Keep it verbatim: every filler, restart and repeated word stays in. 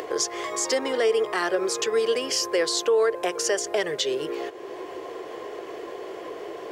stimulating atoms to release their stored excess energy